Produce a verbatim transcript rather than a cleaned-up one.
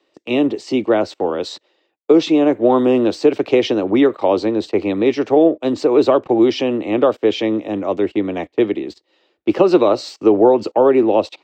and seagrass forests. Oceanic warming, acidification that we are causing is taking a major toll, and so is our pollution and our fishing and other human activities. Because of us, the world's already lost